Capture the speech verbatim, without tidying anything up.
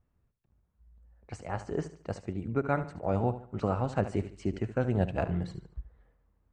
Das erste ist, dass für den Übergang zum Euro unsere Haushaltsdefizite verringert werden müssen.